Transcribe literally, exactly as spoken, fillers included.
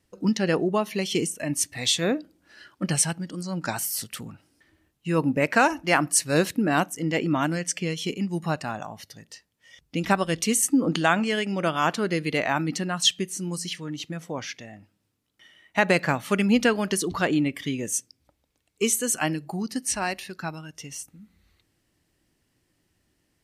Unter der Oberfläche ist ein Special und das hat mit unserem Gast zu tun. Jürgen Becker, der am zwölften März in der Immanuelskirche in Wuppertal auftritt. Den Kabarettisten und langjährigen Moderator der W D R-Mitternachtsspitzen muss ich wohl nicht mehr vorstellen. Herr Becker, vor dem Hintergrund des Ukraine-Krieges, ist es eine gute Zeit für Kabarettisten?